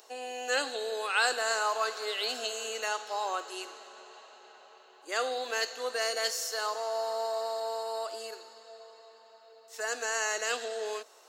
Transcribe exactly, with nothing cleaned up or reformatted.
إنه على رجعه لقادر يوم تبلى السرائر فما له